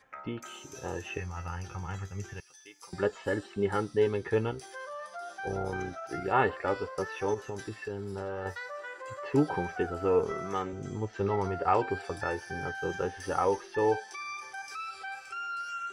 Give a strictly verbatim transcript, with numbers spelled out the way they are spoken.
Schema rein, kann man einfach, damit sie den Vertrieb komplett selbst in die Hand nehmen können. Und ja, ich glaube, dass das schon so ein bisschen äh, die Zukunft ist. Also man muss ja nochmal mit Autos vergleichen. Also da ist es ja auch so,